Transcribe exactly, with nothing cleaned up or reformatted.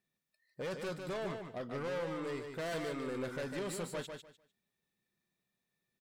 Этот дом, огромный, каменный, находился почти